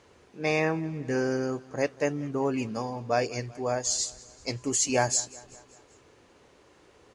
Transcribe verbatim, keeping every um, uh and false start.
Named the Pretendolino by enthusiasts.